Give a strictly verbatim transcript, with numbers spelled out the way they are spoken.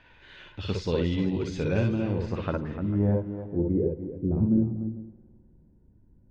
أخصائي السلامة والصحة المهنية وبيئة العمل.